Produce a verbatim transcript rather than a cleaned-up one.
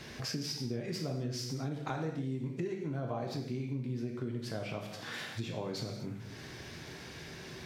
Marxisten, der Islamisten, eigentlich alle, die in irgendeiner Weise gegen diese Königsherrschaft sich äußerten.